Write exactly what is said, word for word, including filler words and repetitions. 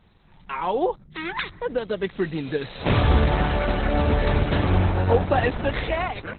Auw, dat heb ik verdiend dus. Opa is te gek.